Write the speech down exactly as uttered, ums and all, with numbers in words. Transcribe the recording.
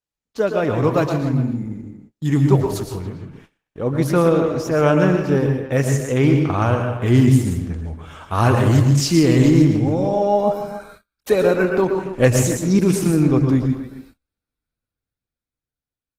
숫자가 여러 가지는 이름도 없을걸요. 여기서 세라는 이제 에스 에이 알 에이 쓰는데 뭐 알 에이치 에이 뭐 세라를 또 에스 이로 쓰는 것도